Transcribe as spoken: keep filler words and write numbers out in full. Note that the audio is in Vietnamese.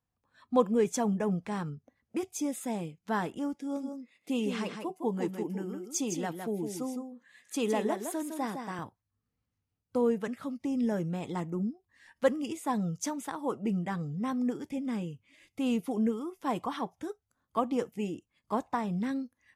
Một người chồng đồng cảm, biết chia sẻ và yêu thương thì, thì hạnh phúc của người phụ nữ chỉ là phù du, chỉ là lớp sơn giả tạo. Tôi vẫn không tin lời mẹ là đúng, vẫn nghĩ rằng trong xã hội bình đẳng nam nữ thế này thì phụ nữ phải có học thức, có địa vị, có tài năng